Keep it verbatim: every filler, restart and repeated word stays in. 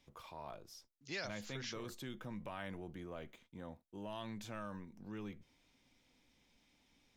cause. Yeah, and I think for sure. those two combined will be like, you know, long term, really